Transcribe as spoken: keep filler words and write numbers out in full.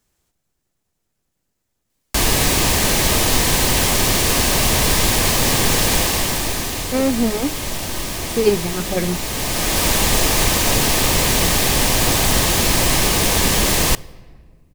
Ujú. Sí, ya me acuerdo.